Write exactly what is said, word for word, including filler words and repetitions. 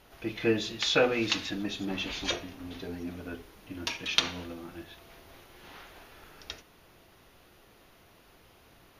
because it's so easy to mismeasure something when you're doing it with a you know traditional ruler like this.